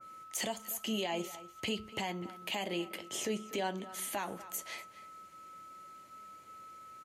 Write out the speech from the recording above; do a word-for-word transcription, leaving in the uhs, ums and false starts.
Trotsgiaeth, peipen, cerrig, llwydion, ffawt.